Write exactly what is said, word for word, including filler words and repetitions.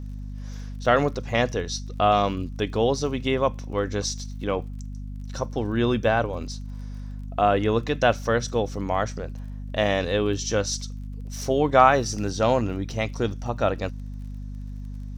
Starting with the Panthers, um, the goals that we gave up were just, you know, a couple really bad ones. Uh, you look at that first goal from Marchment, and it was just four guys in the zone, and we can't clear the puck out against.